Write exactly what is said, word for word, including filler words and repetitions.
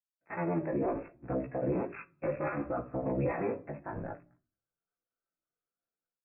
anys anteriors dels carrils és l'ample ferroviari estàndard.